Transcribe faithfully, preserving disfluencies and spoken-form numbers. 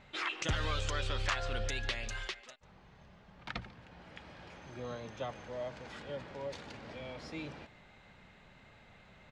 Drive Rolls Royce real fast with a big bang. Getting ready to drop her off at the airport. Y'all see.